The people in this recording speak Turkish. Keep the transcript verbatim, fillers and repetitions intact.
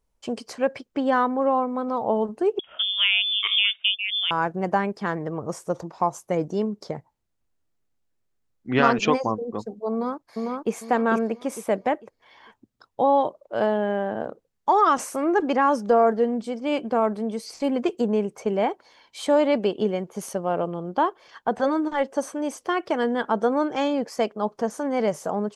Çünkü tropik bir yağmur ormanı olduğu için neden kendimi ıslatıp hasta edeyim ki? Yani çok Magnezyum mantıklı. çubuğunu istememdeki sebep o e, o aslında biraz dördüncülü, dördüncüsüyle de iniltili. Şöyle bir ilintisi var onun da. Adanın haritasını isterken hani adanın en yüksek noktası neresi? Onu